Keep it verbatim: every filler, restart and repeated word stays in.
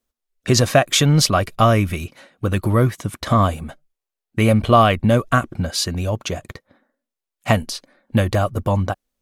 His affections, like ivy, were the growth of time. They implied no aptness in the object. Hence, no doubt the bond that